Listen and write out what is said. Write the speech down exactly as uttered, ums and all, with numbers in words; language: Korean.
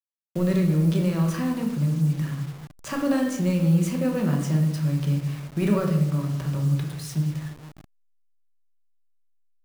오늘은 용기 내어 사연을 보내봅니다. 차분한 진행이 새벽을 맞이하는 저에게 위로가 되는 것 같아 너무도 좋습니다.